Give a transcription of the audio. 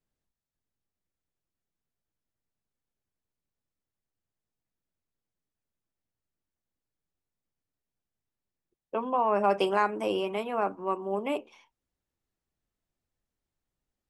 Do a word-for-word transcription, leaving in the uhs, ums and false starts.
Đúng rồi, hồi tiền lâm thì nếu như mà, mà muốn ấy